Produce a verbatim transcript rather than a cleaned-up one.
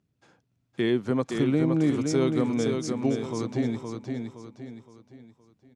ומתחילים להיווצר גם ציבור חרדי.